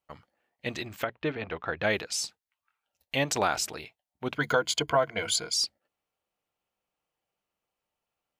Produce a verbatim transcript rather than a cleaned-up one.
and infective endocarditis. And lastly, with regards to prognosis,